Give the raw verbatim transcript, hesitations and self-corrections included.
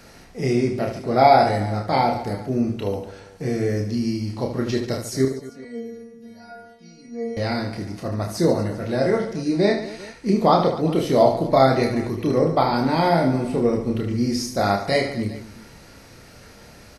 e in particolare nella parte appunto eh, di coprogettazione e anche di formazione per le aree ortive, in quanto appunto si occupa di agricoltura urbana non solo dal punto di vista tecnico